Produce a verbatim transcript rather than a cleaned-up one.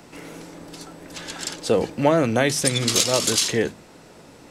So one of the nice things about this kit